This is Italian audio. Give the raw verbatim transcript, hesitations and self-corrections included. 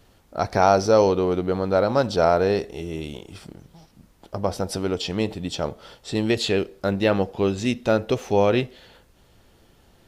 a casa o dove dobbiamo andare a mangiare e abbastanza velocemente, diciamo. Se invece andiamo così tanto fuori,